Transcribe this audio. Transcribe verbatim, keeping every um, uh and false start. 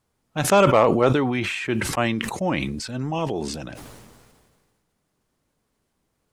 I thought about whether we should find coins and models in it.